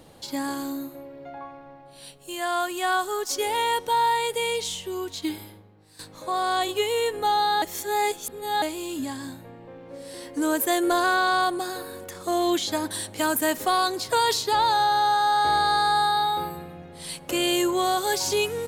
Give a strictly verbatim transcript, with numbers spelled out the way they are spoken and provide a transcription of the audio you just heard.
摇摇洁白的树枝，花与马飞扬，落在妈妈头上，飘在房车上，给我幸